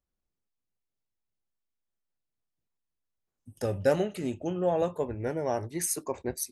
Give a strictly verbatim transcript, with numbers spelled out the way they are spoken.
طب ده ممكن يكون له علاقة بإن أنا ما عنديش ثقة في نفسي.